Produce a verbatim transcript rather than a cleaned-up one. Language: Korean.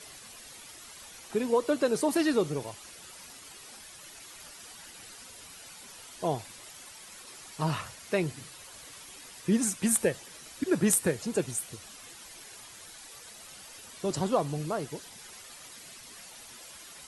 그리고 어떨 때는 소세지도 들어가. 어. 아, 땡. 비슷, 비슷해. 근데 비슷해. 진짜 비슷해. 너 자주 안 먹나, 이거?